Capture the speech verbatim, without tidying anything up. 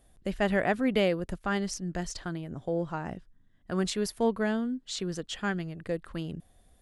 They fed her every day with the finest and best honey in the whole hive, and when she was full grown, she was a charming and good queen.